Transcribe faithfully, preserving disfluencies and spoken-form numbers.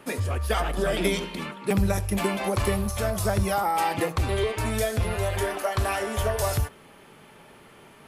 Shop ready, them lacking them potentials a yard. European Union recognize our